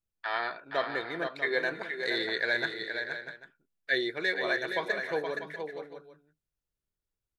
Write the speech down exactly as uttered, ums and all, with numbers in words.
อ่าดอทหนึ่งนี่มันคืออันนั้นปะไออะไรนะอะไรนะไอเขาเรียกว่าอะไรนะฟอนเทนโทน